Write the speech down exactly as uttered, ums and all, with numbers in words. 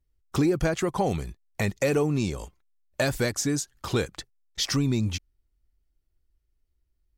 Cleopatra Coleman, and Ed O'Neill. F X's Clipped, streaming